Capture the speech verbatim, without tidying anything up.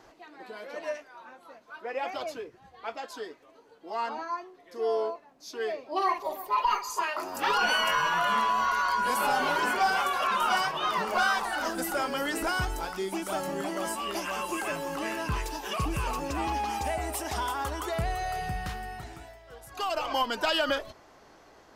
Ready? Ready after three. After three. One, One two, three. Notice production. The summer is on. The summer is on. Hey, it's a holiday. Go that moment, I hear me.